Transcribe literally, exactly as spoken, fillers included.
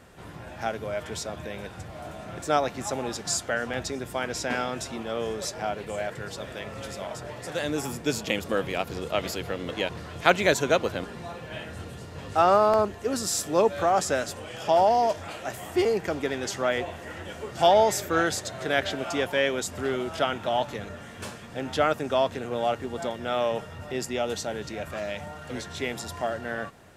how to go after something. It, it's not like he's someone who's experimenting to find a sound. He knows how to go after something, which is awesome. And this is this is James Murphy, obviously from yeah. How did you guys hook up with him? Um, it was a slow process. Paul, I think I'm getting this right. Paul's first connection with D F A was through John Galkin. And Jonathan Galkin, who a lot of people don't know, is the other side of D F A. He's James's partner.